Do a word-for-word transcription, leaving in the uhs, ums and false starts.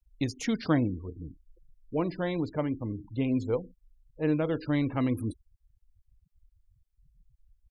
is two trains with me. One train was coming from Gainesville, and another train coming from